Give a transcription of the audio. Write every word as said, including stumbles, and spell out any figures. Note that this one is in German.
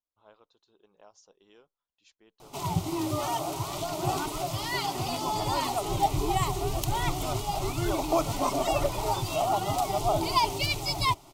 Er heiratete in erster Ehe die spätere